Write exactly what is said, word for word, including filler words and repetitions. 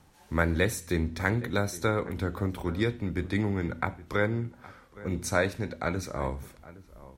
Man lässt den Tanklaster unter kontrollierten Bedingungen abbrennen und zeichnet alles auf.